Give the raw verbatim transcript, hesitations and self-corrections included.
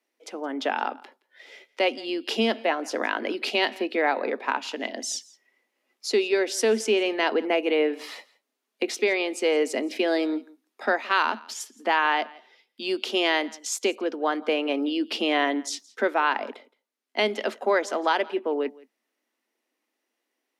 to one job, that you can't bounce around, that you can't figure out what your passion is. So you're associating that with negative experiences and feeling perhaps that you can't stick with one thing and you can't provide. And of course, a lot of people would